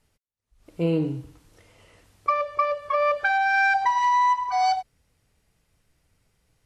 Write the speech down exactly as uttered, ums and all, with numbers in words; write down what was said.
één.